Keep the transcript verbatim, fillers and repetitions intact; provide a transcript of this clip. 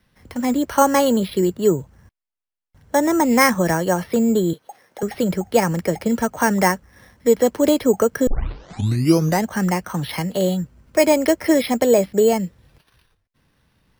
ทั้งที่พ่อแม่ยังมีชีวิตอยู่แล้วนั่นมันน่าหัวเราะยอสิ้นดีทุกสิ่งทุกอย่างมันเกิดขึ้นเพราะความรักหรือจะพูดได้ถูกก็คือผมนิยมด้านความรักของฉันเองประเด็นก็คือฉันเป็นเลสเบี้ยน